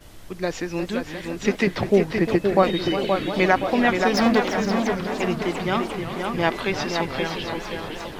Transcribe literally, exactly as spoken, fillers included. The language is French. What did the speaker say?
de la saison deux, c'était trop, c'était trop abusé. Mais la première saison de saison, elle était bien, mais après ils se sont fait.